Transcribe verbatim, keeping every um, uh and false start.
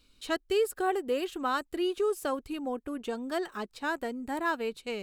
છત્તીસગઢ દેશમાં ત્રીજું સૌથી મોટું જંગલ આચ્છાદન ધરાવે છે.